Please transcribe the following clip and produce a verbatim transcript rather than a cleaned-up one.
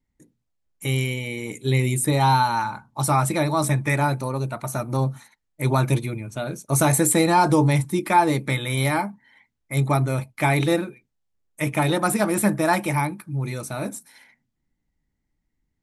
eh, le dice a, o sea, básicamente cuando se entera de todo lo que está pasando en Walter junior, ¿sabes? O sea, esa escena doméstica de pelea en cuando Skyler, Skyler básicamente se entera de que Hank murió, ¿sabes?